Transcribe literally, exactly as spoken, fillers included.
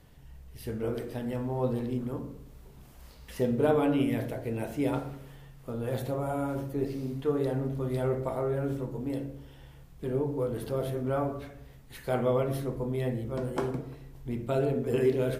sembrado de cáñamo de lino, sembraban y hasta que nacía, cuando ya estaba crecido ya no podían los pájaros, ya no se lo comían, pero cuando estaba sembrado escarbaban y se lo comían y iban allí. Mi padre, en vez de ir a la